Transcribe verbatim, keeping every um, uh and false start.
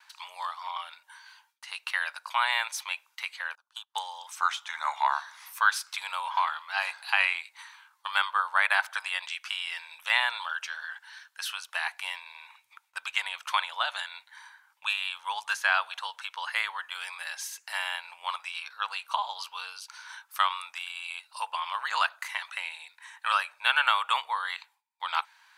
more on take care of the clients, make take care of the people. First, do no harm. First, do no harm. I I remember right after the N G P and Van merger, this was back in the beginning of twenty eleven, we rolled this out. We told people, hey, we're doing this. And one of the early calls was from the Obama re-elect campaign. And we're like, no, no, no, don't worry. We're not